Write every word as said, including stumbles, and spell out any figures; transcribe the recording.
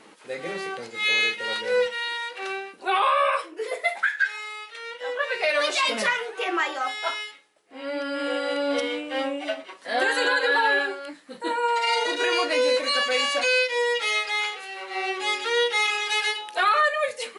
Dai che non si canta fuori che va bene. No! Ma proprio che ero uscito. Poi c'è anche maiotto. Tre secondi poi. Cuprimo che c'è il capriccio. Ah, non